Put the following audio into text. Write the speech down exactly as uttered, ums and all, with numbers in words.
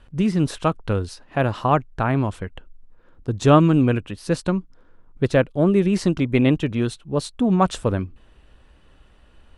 These instructors had a hard time of it. The German military system, which had only recently been introduced, was too much for them.